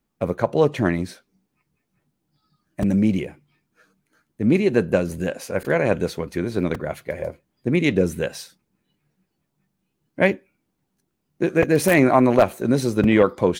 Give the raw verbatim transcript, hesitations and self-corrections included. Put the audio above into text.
of a couple of attorneys and the media. The media that does this. I forgot I had this one too. This is another graphic I have. The media does this. Right? They're saying on the left, and this is the New York Post